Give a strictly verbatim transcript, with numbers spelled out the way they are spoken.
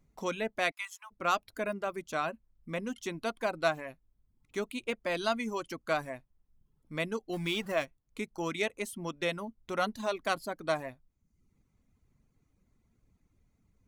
ਖੋਲੇ ਪੈਕੇਜ ਨੂੰ ਪ੍ਰਾਪਤ ਕਰਨ ਦਾ ਵਿਚਾਰ ਮੈਨੂੰ ਚਿੰਤਤ ਕਰਦਾ ਹੈ ਕਿਉਂਕਿ ਇਹ ਪਹਿਲਾਂ ਵੀ ਹੋ ਚੁੱਕਾ ਹੈ। ਮੈਨੂੰ ਉਮੀਦ ਹੈ ਕਿ ਕੋਰੀਅਰ ਇਸ ਮੁੱਦੇ ਨੂੰ ਤੁਰੰਤ ਹੱਲ ਕਰ ਸਕਦਾ ਹੈ।